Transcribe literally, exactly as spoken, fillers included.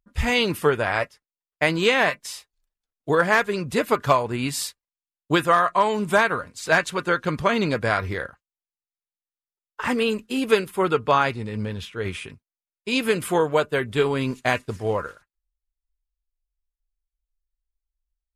paying for that, and yet we're having difficulties with our own veterans. That's what they're complaining about here. I mean, even for the Biden administration, even for what they're doing at the border.